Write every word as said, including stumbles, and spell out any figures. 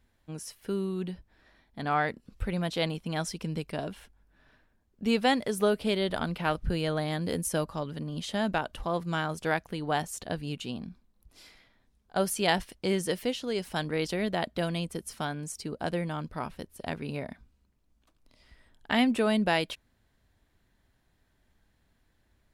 food and art, pretty much anything else you can think of. The event is located on Kalapuya land in so-called Venetia, about twelve miles directly west of Eugene. O C F is officially a fundraiser that donates its funds to other nonprofits every year. I am joined by